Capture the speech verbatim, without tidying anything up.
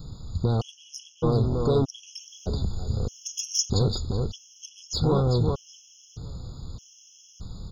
Now, I'm going That's why